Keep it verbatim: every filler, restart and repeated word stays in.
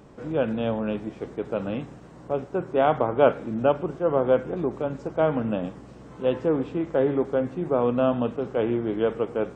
अन्याय होण्याची शक्यता नाही. फक्त त्या भागात इंदापूरच्या भागातल्या लोकांचं काय म्हणणं आहे याच्याविषयी काही लोकांची भावना मतं काही वेगळ्या प्रकारची